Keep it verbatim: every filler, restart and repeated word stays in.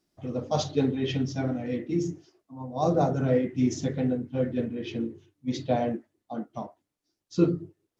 for the first generation seven I I Ts. Among all the other I I Ts, second and third generation, we stand on top. So